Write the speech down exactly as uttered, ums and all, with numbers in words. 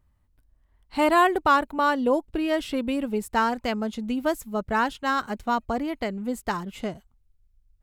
Herald પાર્કમાં લોકપ્રિય શિબિર વિસ્તાર તેમજ દિવસ વપરાશના અથવા પર્યટન વિસ્તાર છે.